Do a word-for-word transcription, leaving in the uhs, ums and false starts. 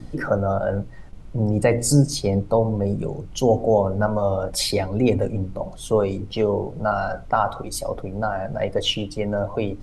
可能你在之前都没有做过那么强烈的运动，所以就那大腿、小腿那那一个区间呢，会